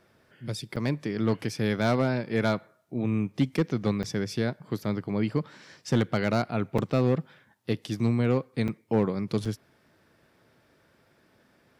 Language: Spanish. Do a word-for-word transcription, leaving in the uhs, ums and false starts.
Básicamente, lo que se daba era un ticket donde se decía, justamente como dijo, se le pagará al portador X número en oro. Entonces,